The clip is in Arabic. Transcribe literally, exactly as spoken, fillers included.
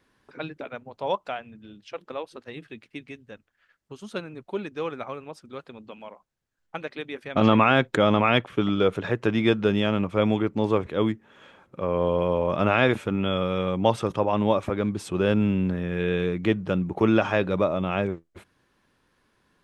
خلت انا متوقع ان الشرق الاوسط هيفرق كتير جدا، خصوصا ان كل الدول اللي حوالين مصر دلوقتي متدمره. عندك ليبيا فيها انا مشاكل. معاك انا معاك في ال- في الحته دي جدا، يعني انا فاهم وجهه نظرك قوي. آه، انا عارف ان آه، مصر طبعا واقفه جنب السودان آه، جدا بكل حاجه بقى، انا عارف.